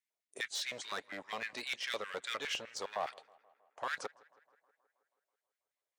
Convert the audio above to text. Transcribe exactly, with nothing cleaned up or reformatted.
It seems like we run into each other at auditions a lot. Parts of